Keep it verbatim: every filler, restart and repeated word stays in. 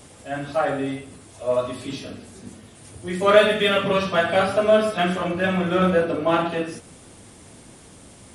and highly uh, efficient. We've already been approached by customers, and from them we learned that the markets